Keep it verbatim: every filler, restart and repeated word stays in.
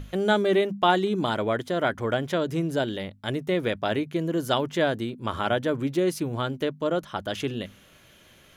तेन्नामेरेन पाली मारवाडच्या राठोडांच्या अधीन जाल्लें आनी तें वेपारी केंद्र जावचे आदीं महाराजा विजय सिंहान तें परत हाताशिल्लें.